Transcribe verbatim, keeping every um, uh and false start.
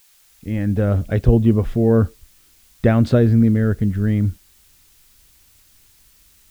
And uh, I told you before, downsizing the American dream.